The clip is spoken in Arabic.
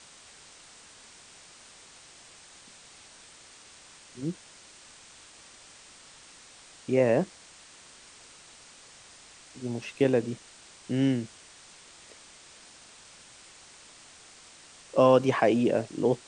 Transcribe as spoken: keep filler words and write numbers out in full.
إمم. ياه! دي مشكلة دي. إمم. آه، دي حقيقة القط